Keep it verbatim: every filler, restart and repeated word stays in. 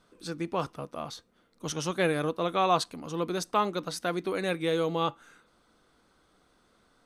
se tipahtaa taas. Koska sokeriarvot alkaa laskemaan. Sulla pitäisi tankata sitä vitu energiajuomaa